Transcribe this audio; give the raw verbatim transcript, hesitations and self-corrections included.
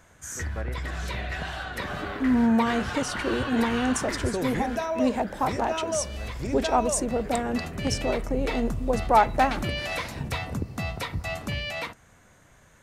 My history and my ancestors, we had, we had potlatches, which obviously were banned historically and was brought back.